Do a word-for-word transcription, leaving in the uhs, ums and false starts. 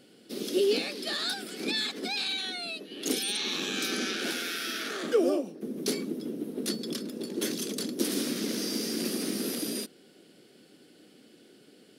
Here goes nothing! Oh.